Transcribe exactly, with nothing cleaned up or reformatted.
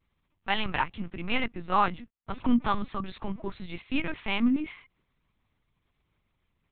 Vai lembrar que no primeiro episódio nós contamos sobre os concursos de Theater Families